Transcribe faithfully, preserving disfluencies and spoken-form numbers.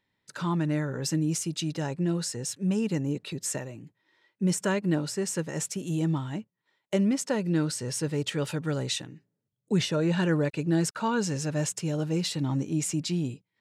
Common errors in E C G diagnosis made in the acute setting: misdiagnosis of S T E M I and misdiagnosis of atrial fibrillation. We show you how to recognize causes of S T elevation on the E C G,